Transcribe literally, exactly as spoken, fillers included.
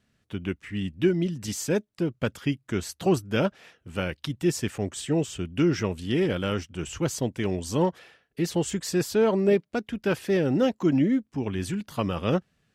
Depuis deux mille dix-sept, Patrick Strossda va quitter ses fonctions ce deux janvier à l'âge de soixante et onze ans et son successeur n'est pas tout à fait un inconnu pour les ultramarins.